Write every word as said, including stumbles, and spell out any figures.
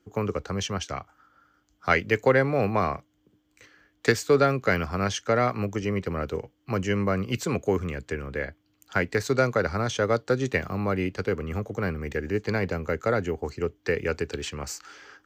録音とか試しました。はい。で、これもまあ、テスト段階の話から目次見てもらうと、まあ、順番にいつもこういうふうにやってるので、はい、テスト段階で話し上がった時点、あんまり例えば日本国内のメディアで出てない段階から情報を拾ってやってたりします。